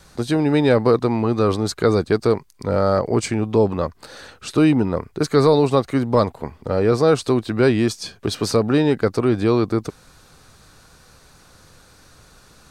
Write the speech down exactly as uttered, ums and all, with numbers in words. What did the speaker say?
Но, тем не менее, об этом мы должны сказать. Это э, очень удобно. Что именно? Ты сказал, нужно открыть банку. А я знаю, что у тебя есть приспособление, которое делает это